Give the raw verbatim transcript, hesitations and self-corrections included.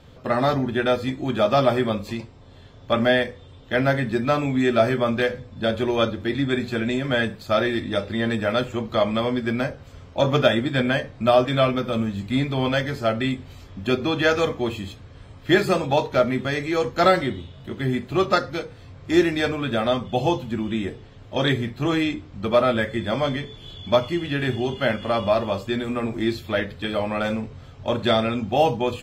ਪੁਰਾਣਾ ਰੂਟ ਜਿਹੜਾ ਸੀ ਉਹ ਜ਼ਿਆਦਾ ਲਾਹੇਵੰਦ ਸੀ, ਪਰ ਮੈਂ ਕਹਿਣਾ ਕਿ ਜਿਨ੍ਹਾਂ ਨੂੰ ਵੀ ਇਹ ਲਾਹੇਵੰਦ ਹੈ ਜਾਂ ਚਲੋ ਅੱਜ ਪਹਿਲੀ ਵਾਰੀ ਚੱਲਣੀ ਹੈ, ਮੈਂ ਸਾਰੇ ਯਾਤਰੀਆਂ ਨੇ ਜਾਣਾ, ਸ਼ੁਭ ਕਾਮਨਾਵਾਂ ਵੀ ਦਿੰਦਾ ਔਰ ਵਧਾਈ ਵੀ ਦਿੰਦਾ ਹੈ। ਨਾਲ ਦੀ ਨਾਲ ਮੈਂ ਤੁਹਾਨੂੰ ਯਕੀਨ ਦਿਵਾਉਣਾ ਕਿ ਸਾਡੀ ਜੱਦੋਜਹਿਦ ਔਰ ਕੋਸ਼ਿਸ਼ ਫਿਰ ਸਾਨੂੰ ਬਹੁਤ ਕਰਨੀ ਪਏਗੀ ਔਰ ਕਰਾਂਗੇ ਵੀ, ਕਿਉਂਕਿ ਹੀਥਰੋ ਤੱਕ ਏਅਰ ਇੰਡੀਆ ਨੂੰ ਲਿਜਾਣਾ ਬਹੁਤ ਜ਼ਰੂਰੀ ਹੈ ਔਰ ਇਹ ਹੀਥਰੋ ਹੀ ਦੁਬਾਰਾ ਲੈ ਕੇ ਜਾਵਾਂਗੇ। ਬਾਕੀ ਵੀ ਜਿਹੜੇ ਹੋਰ ਭੈਣ ਭਰਾ ਬਾਹਰ ਵਸਦੇ ਨੇ ਉਹਨਾਂ ਨੂੰ ਇਸ ਫਲਾਈਟ 'ਚ ਆਉਣ ਵਾਲਿਆਂ ਨੂੰ ਔਰ ਜਾਣ ਵਾਲਿਆਂ ਨੂੰ ਬਹੁਤ ਬਹੁਤ